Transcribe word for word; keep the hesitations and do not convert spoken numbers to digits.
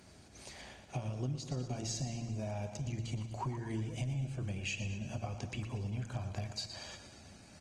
Uh, let me start by saying that you can query any information about the people in your contacts